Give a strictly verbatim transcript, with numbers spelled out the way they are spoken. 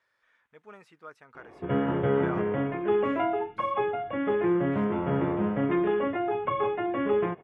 Ne pune în situația în care simțim